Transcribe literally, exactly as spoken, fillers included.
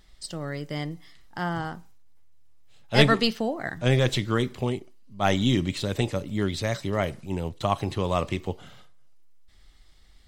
story than uh, ever think, before. I think that's a great point by you, because I think you're exactly right. You know, talking to a lot of people,